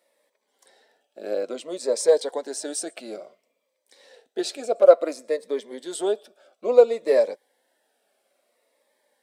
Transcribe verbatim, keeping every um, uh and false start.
É, dois mil e dezessete aconteceu isso aqui, ó. Pesquisa para presidente dois mil e dezoito, Lula lidera